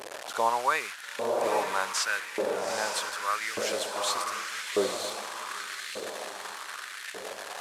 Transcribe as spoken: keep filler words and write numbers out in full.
It's gone away, the old man said, in answer to Alyosha's persistent pleas.